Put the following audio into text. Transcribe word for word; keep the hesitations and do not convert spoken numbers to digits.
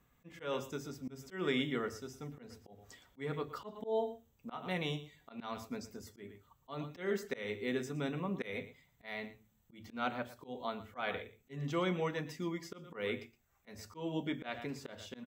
Trails, this is Mister Lee, your assistant principal. We have a couple, not many, announcements this week. On Thursday, it is a minimum day, and we do not have school on Friday. Enjoy more than two weeks of break, and school will be back in session